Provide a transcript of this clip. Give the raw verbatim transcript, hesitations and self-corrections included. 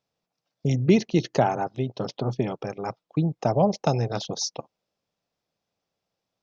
Il Birkirkara ha vinto il trofeo per la quinta volta nella sua storia.